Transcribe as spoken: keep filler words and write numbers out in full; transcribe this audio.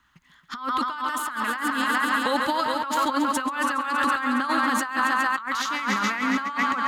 हांव तुका आतां सांगलां न्ही ओपो फोन जवळ जवळ तुका णव हजार आठशे णव्याण्णव